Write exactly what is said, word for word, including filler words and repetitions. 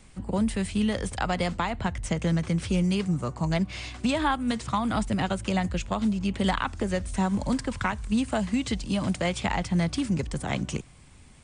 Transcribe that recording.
Grund für viele ist aber der Beipackzettel mit den vielen Nebenwirkungen. Wir haben mit Frauen aus dem R S G-Land gesprochen, die die Pille abgesetzt haben und gefragt, wie verhütet ihr und welche Alternativen gibt es eigentlich?